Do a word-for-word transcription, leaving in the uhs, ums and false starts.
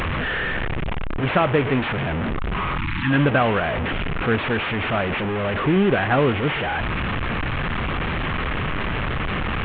we saw big things for him. And then the bell rang for his first three fights, and we were like, who the hell is this guy?